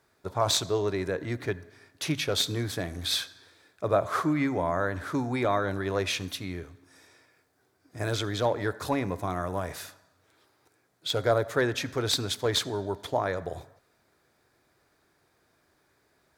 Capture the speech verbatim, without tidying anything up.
the possibility that you could teach us new things about who you are and who we are in relation to you. And as a result, your claim upon our life. So God, I pray that you put us in this place where we're pliable.